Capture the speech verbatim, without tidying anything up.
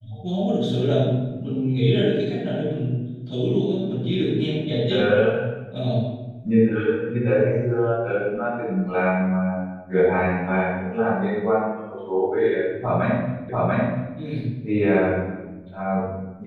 Cũng hông có thực sự là mình nghĩ ra được cái cách nào để mình thử luôn á, mình chỉ được nghe một vài tiếng. Tớ Ờ, như tớ như tớ ngày xưa tớ cũng đã từng làm à, cửa hàng và cũng làm liên quan một số về thực phẩm ấy thực phẩm ấy ừm, thì à, à,